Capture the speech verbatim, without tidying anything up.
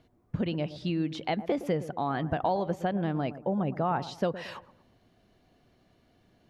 putting a huge emphasis on, but all of a sudden I'm like, oh my gosh. So